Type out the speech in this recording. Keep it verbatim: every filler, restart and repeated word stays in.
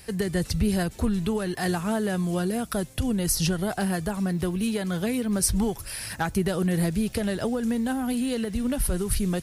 تنددت بها كل دول العالم ولاقت تونس جراءها دعما دوليا غير مسبوق. اعتداء إرهابي كان الأول من نوعه الذي ينفذ في